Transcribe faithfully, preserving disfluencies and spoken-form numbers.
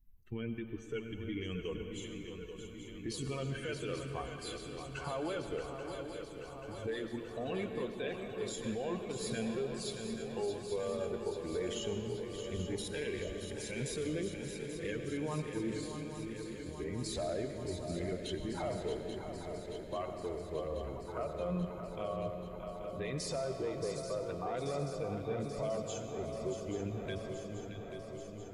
twenty to thirty billion dollars. This is going to be federal funds. However, they will only protect a small percentage of uh, the population in this area. Essentially, everyone who is inside of New York City Harbor, part of uh, Manhattan, uh, the inside of the Staten Island, and then parts of Brooklyn and